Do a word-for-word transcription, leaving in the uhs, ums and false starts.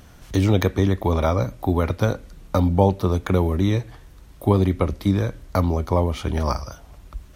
És una capella quadrada coberta amb volta de creueria quadripartida amb la clau assenyalada.